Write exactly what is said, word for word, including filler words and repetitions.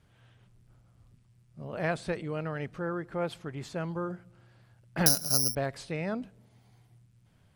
I'll ask that you enter any prayer requests for December on the back stand.